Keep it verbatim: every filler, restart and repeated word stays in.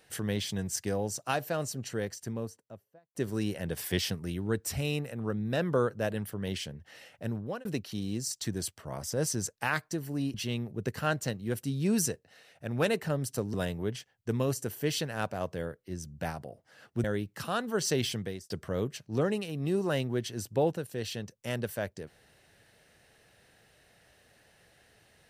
information and skills, I've found some tricks to most effectively and efficiently retain and remember that information. And one of the keys to this process is actively engaging with the content. You have to use it. And when it comes to language, the most efficient app out there is Babbel. With a very conversation-based approach, learning a new language is both efficient and effective.